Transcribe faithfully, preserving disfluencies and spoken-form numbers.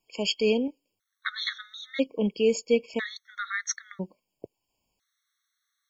verstehen, aber Ihre Mimik und Gestik verrieten bereits genug.